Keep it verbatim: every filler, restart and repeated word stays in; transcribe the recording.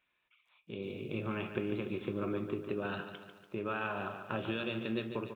eh, es una experiencia que seguramente te va, te va a ayudar a entender por